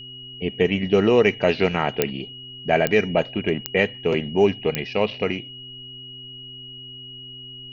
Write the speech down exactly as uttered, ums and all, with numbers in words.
e per il dolore cagionatogli dall'aver battuto il petto e il volto nei ciottoli,